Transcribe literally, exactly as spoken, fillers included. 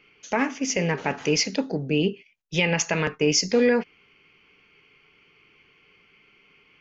Προσπάθησε να πατήσει το κουμπί για να σταματήσει το λεωφορείο.